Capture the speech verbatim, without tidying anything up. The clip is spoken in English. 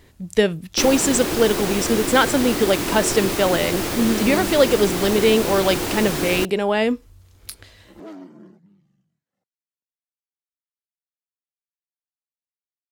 the choices of political views, because it's not something you could like custom fill in. Mm-hmm. Did you ever feel like it was limiting or like kind of vague in a way?